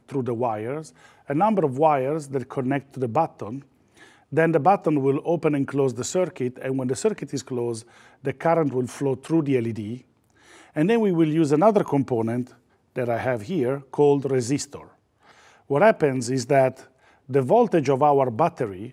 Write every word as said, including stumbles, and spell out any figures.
through the wires, a number of wires that connect to the button. Then the button will open and close the circuit, and when the circuit is closed, the current will flow through the L E D. And then we will use another component that I have here called resistor. What happens is that the voltage of our battery